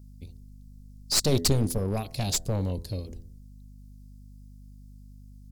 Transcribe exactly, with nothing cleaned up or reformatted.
Stay tuned for a Rockcast promo code.